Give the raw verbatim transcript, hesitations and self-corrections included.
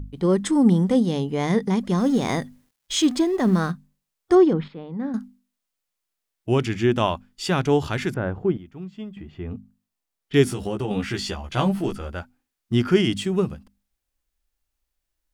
许多著名的演员来表演，是真的吗？都有谁呢？我只知道下周还是在会议中心举行，这次活动是小张负责的，你可以去问问。